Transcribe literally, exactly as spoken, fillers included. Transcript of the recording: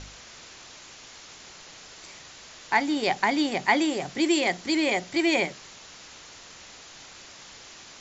але але але привет привет привет